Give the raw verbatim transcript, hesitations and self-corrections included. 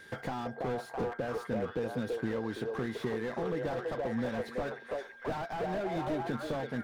Conquest, the best in the business. We always appreciate it. Only got a couple minutes, but I, I know you do consulting